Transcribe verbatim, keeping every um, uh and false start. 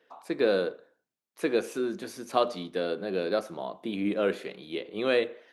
这个这个是就是超级的那个叫什么地狱二选一耶，因为